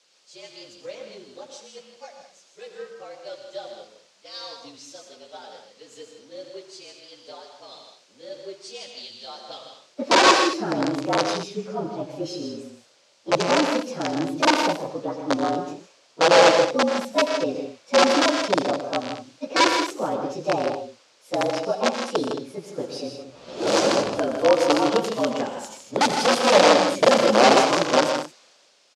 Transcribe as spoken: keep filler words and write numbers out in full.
Champion's brand new luxury apartments, River Park of Dublin. Now do something about it. Visit live with champion dot com. live with champion dot com. The Financial Times guides you through complex issues. In the basic times, don't set up a black and white. When you have a full perspective, turn to F T dot com. Become a subscriber today. Search for F T subscription. The Voice of Podcast. Let's just